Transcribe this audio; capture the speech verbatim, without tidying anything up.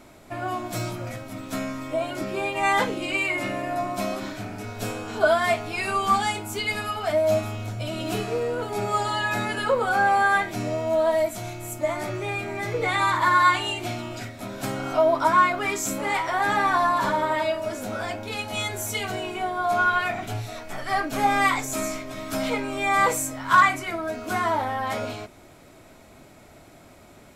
Thinking of you, what you would do if you were the one who was spending the night. Oh, I wish that I was looking into your the best, and yes, I do regret